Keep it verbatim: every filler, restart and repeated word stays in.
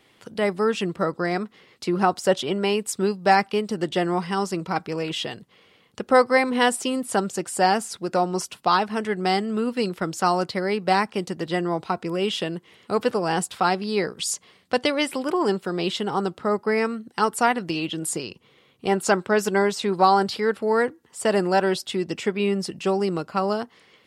diversion program to help such inmates move back into the general housing population. The program has seen some success, with almost five hundred men moving from solitary back into the general population over the last five years. But there is little information on the program outside of the agency, and some prisoners who volunteered for it said in letters to the Tribune's Jolie McCullough,